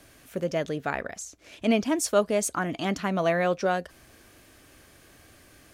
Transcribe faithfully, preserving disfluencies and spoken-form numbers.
for the deadly virus. An intense focus on an anti-malarial drug